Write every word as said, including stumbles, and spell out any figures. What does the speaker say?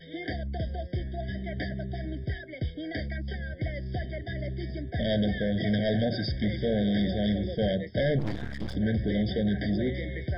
Ah, donc euh, généralement c'est ce qu'il fait, ils arrivent à faire après, donc forcément pour lancer un épisode.